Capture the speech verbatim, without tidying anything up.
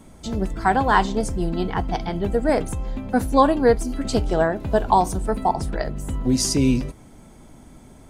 with cartilaginous union at the end of the ribs, for floating ribs in particular, but also for false ribs. We see